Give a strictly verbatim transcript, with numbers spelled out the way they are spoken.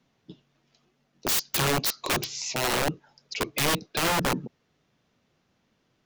The stones could fall through any timber wall.